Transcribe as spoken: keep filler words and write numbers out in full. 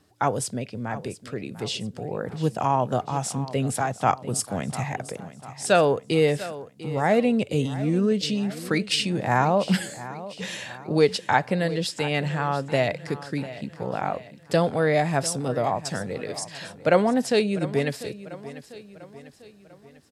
I was making my big, pretty vision board with all the awesome things I thought was going to happen. So if writing a eulogy freaks you out, which I can understand how that could creep people out, don't worry, I have some other alternatives. But I want to tell you the benefit.